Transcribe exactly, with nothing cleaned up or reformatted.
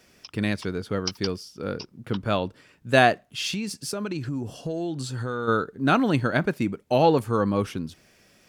can answer this, whoever feels uh, compelled, that she's somebody who holds her, not only her empathy, but all of her emotions